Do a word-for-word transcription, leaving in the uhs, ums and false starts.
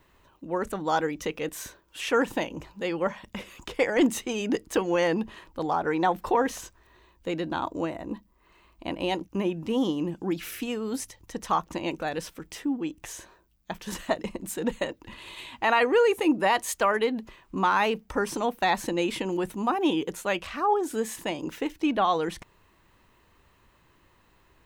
worth of lottery tickets. Sure thing. They were guaranteed to win the lottery. Now, of course, they did not win. And Aunt Nadine refused to talk to Aunt Gladys for two weeks after that incident. And I really think that started my personal fascination with money. It's like, how is this thing, fifty dollars?